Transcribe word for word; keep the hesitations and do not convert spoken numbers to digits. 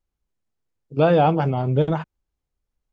لا يا عم، احنا عندنا